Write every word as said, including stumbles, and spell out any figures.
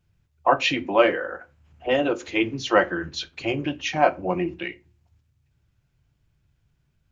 Archie Blair, head of Cadence Records, came to chat one evening.